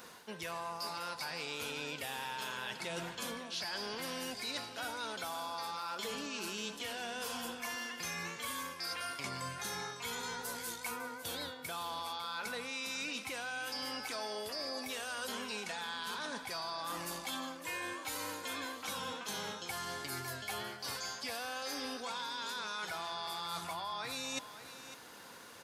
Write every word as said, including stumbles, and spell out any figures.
Do thầy đà chân sẵn chiếc đò lý chân, đò lý chân chủ nhân đã chọn, chân qua đò khỏi